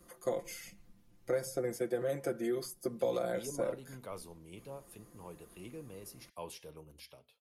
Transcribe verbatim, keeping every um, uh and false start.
Coach. Presso l'insediamento di Ust-Bolersek. Im ehemaligen Gasometer finden heute regelmäßig Ausstellungen statt.